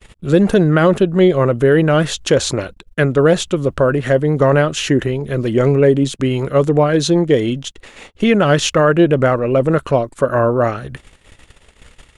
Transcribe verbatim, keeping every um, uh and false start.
Linton mounted me on a very nice chestnut, and the rest of the party having gone out shooting, and the young ladies being otherwise engaged, he and I started about eleven o'clock for our ride.